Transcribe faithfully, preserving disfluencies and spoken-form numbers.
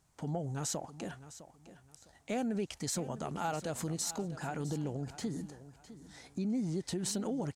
på många saker. En viktig sådan är att det har funnits skog här under lång tid. I nio tusen år